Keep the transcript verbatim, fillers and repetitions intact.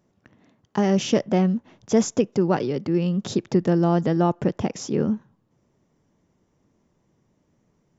I assured them just stick to what you're doing keep to the law the law protects you